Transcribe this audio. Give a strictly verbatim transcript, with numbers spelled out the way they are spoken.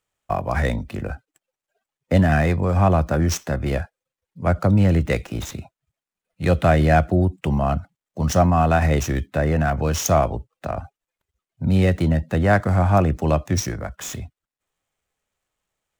henkilö. Enää ei voi halata ystäviä, vaikka mieli tekisi. Jotain jää puuttumaan, kun samaa läheisyyttä ei enää voi saavuttaa. Mietin, että jääköhän halipula pysyväksi.